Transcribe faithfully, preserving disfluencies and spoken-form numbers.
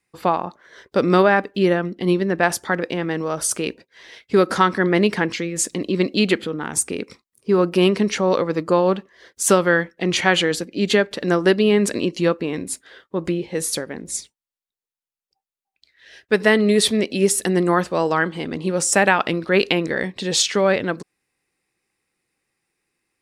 fall, but Moab, Edom, and even the best part of Ammon will escape. He will conquer many countries, and even Egypt will not escape. He will gain control over the gold, silver, and treasures of Egypt, and the Libyans and Ethiopians will be his servants. But then news from the east and the north will alarm him, and he will set out in great anger to destroy and obliterate